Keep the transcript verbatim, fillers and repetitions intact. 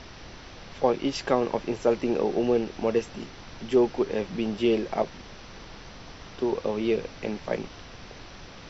For each count of insulting a woman's modesty, Joe could have been jailed up to a year and fined.